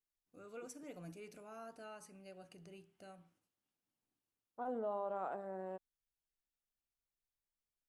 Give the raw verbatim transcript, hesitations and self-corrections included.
Eh, Volevo sapere come ti eri trovata, se mi dai qualche dritta. Allora,